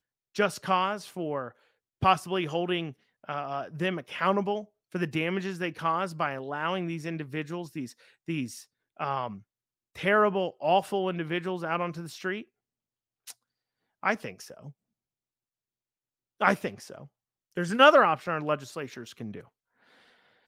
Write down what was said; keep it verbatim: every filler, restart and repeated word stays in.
just cause for possibly holding uh, them accountable for the damages they caused by allowing these individuals, these, these um, terrible, awful individuals out onto the street? I think so. I think so. There's another option our legislatures can do.